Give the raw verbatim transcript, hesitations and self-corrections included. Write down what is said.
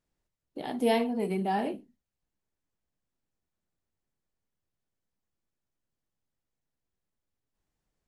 thì, thì anh có thể đến đấy.